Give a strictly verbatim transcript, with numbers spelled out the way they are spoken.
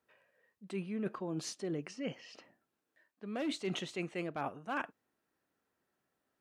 Do unicorns still exist? The most interesting thing about that